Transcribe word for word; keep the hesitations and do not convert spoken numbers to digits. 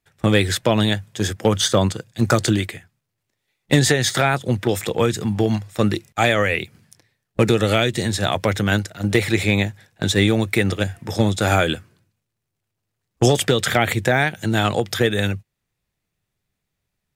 vanwege spanningen tussen protestanten en katholieken. In zijn straat ontplofte ooit een bom van de I R A, waardoor de ruiten in zijn appartement aan dichten gingen en zijn jonge kinderen begonnen te huilen. Rod speelt graag gitaar en na een optreden in een